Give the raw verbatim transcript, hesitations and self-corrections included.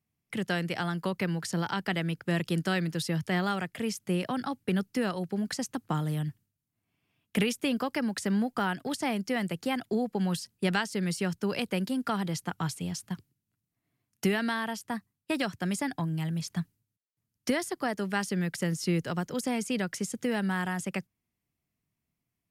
Rekrytointialan kokemuksella Academic Workin toimitusjohtaja Laura Kristii on oppinut työuupumuksesta paljon. Kristiin kokemuksen mukaan usein työntekijän uupumus ja väsymys johtuu etenkin kahdesta asiasta. Työmäärästä ja johtamisen ongelmista. Työssä koetun väsymyksen syyt ovat usein sidoksissa työmäärään sekä